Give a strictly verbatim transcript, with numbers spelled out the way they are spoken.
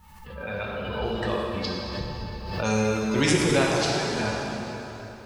uh, old government. Uh, the reason for that is that